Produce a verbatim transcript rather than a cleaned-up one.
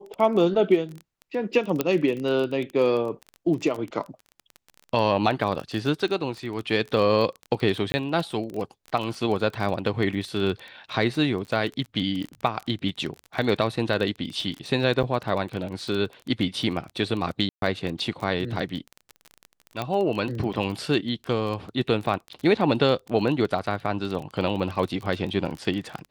他们那边，这样这样他们那边的那个物价会高吗？呃，蛮高的。其实这个东西，我觉得，OK，首先那时候我当时我在台湾的汇率是还是有在一比八、一比九，还没有到现在的一比七。现在的话，台湾可能是一比七嘛，就是马币一块钱七块台币。然后我们普通吃一个一顿饭，因为他们的我们有杂菜饭这种，可能我们好几块钱就能吃一餐。